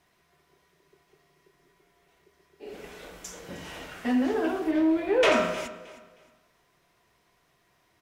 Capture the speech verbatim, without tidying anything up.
And now, here we go.